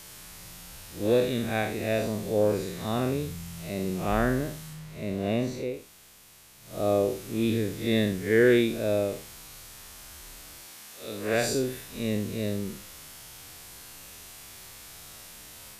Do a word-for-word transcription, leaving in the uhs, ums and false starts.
What impact it has on Florida's economy and environment and landscape. Uh, we have been very uh, aggressive in, in